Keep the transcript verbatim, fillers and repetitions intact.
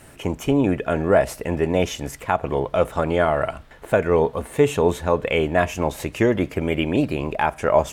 continued unrest in the nation's capital of Honiara. Federal officials held a National Security Committee meeting after Australia